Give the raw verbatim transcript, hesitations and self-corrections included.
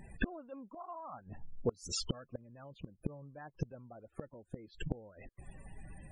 Two of them gone, was the startling announcement thrown back to them by the freckle-faced boy.